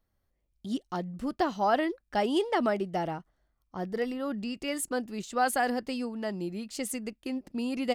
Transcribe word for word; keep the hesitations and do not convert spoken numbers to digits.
ಈ ಅದ್ಭುತ ಹಾರನ್ ಕೈಯಿಂದ ಮಾಡಿದ್ದಾರಾ? ಅದ್ರಲ್ಲಿರೋ ಡೀಟೇಲ್ಸ್ ಮತ್ ವಿಶ್ವಾಸಾರ್ಹತೆಯು ನಾನ್ ನಿರೀಕ್ಷಿಸಿದ್ದಕ್ಕಿಂತ್ ಮೀರಿದೆ!